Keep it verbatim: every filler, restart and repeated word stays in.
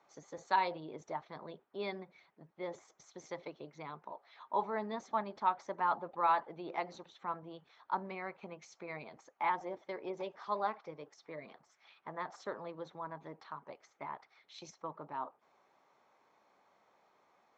So society is definitely in this specific example. Over in this one, he talks about the broad, the excerpts from the American experience, as if there is a collective experience. And that certainly was one of the topics that she spoke about.